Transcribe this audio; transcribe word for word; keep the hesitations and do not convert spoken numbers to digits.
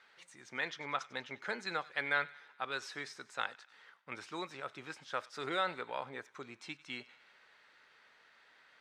Sie ist menschengemacht, Menschen können sie noch ändern, aber es ist höchste Zeit. Und es lohnt sich, auf die Wissenschaft zu hören. Wir brauchen jetzt Politik, die